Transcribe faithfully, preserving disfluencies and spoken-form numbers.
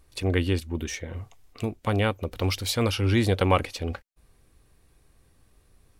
маркетинга есть будущее? Ну, понятно, потому что вся наша жизнь — это маркетинг.